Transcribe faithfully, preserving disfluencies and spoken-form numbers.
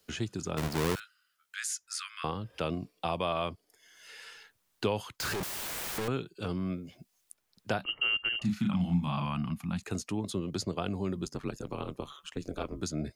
Geschichte sein soll. Bis Sommer dann aber doch treffen, ähm, da relativ viel am Rumbabern. Und vielleicht kannst du uns so ein bisschen reinholen. Du bist da vielleicht einfach, einfach schlicht und ergreifend ein bisschen